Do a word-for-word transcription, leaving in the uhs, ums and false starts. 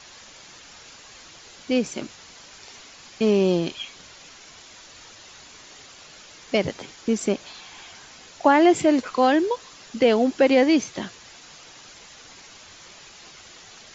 Dice, eh, espérate, dice, ¿cuál es el colmo de un periodista?